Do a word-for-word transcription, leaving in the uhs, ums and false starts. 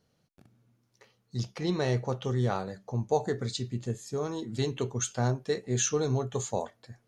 Il clima è equatoriale, con poche precipitazioni, vento costante e sole molto forte.